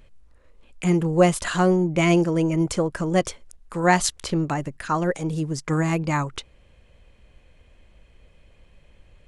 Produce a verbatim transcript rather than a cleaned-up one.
And West hung dangling until Colette grasped him by the collar and he was dragged out.